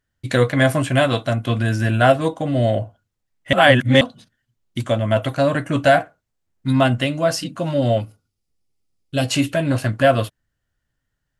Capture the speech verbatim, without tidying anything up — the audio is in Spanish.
Y creo que me ha funcionado tanto desde el lado como para el método y cuando me ha tocado reclutar, mantengo así como la chispa en los empleados.